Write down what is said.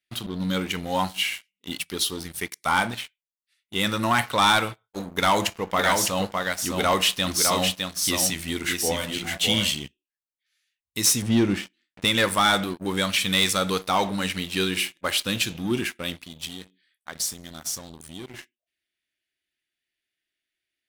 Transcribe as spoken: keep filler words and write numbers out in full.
do número de mortes e de pessoas infectadas. E ainda não é claro o grau de propagação, grau de propagação e o grau de extensão, grau de extensão que esse vírus esse pode vírus atingir. Pode. Esse vírus tem levado o governo chinês a adotar algumas medidas bastante duras para impedir a disseminação do vírus.